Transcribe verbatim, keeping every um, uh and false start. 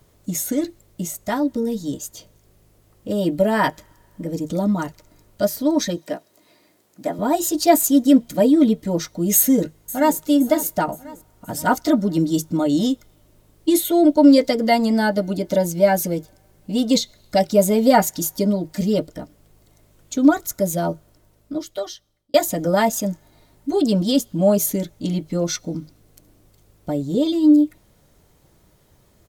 и сыр и стал было есть. «Эй, брат, — говорит Ламарт, — послушай-ка, давай сейчас съедим твою лепешку и сыр, раз ты их достал, а завтра будем есть мои. И сумку мне тогда не надо будет развязывать. Видишь, как я завязки стянул крепко». Чумарт сказал: «Ну что ж, я согласен, будем есть мой сыр и лепешку». Поели они,